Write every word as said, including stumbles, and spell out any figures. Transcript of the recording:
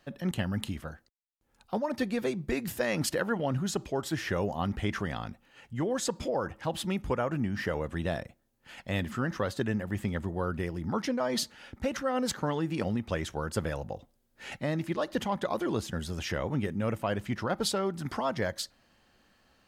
and Cameron Kiefer. I wanted to give a big thanks to everyone who supports the show on Patreon. Your support helps me put out a new show every day. And if you're interested in Everything Everywhere Daily merchandise, Patreon is currently the only place where it's available. And if you'd like to talk to other listeners of the show and get notified of future episodes and projects,